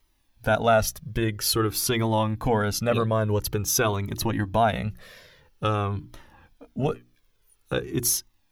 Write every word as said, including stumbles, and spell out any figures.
that last big sort of sing-along chorus, never yeah. mind what's been selling, it's what you're buying. Um, what uh, it's